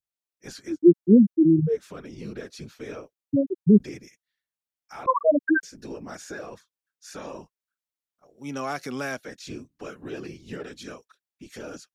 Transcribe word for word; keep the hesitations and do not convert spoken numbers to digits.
It's, it's, it's easy to make fun of you that you feel you did it. I don't have to do it myself. So, you know, I can laugh at you, but really you're the joke because